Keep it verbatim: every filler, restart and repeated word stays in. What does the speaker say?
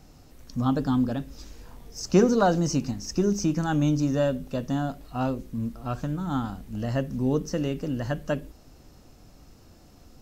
वहाँ पे काम करें। स्किल्स लाजमी सीखें, स्किल सीखना मेन चीज़ है। कहते हैं आखिर ना लहद गोद से लेके लहद तक